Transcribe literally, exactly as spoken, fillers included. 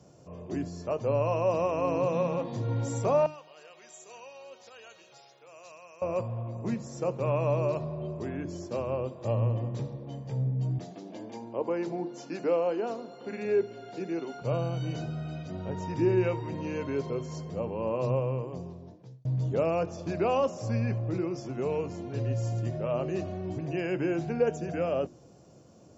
Высота, самая высокая мечта, высота, высота. Обойму тебя я крепкими руками, о тебе я в небе тосковал. Я тебя сыплю звездными стихами, в небе для тебя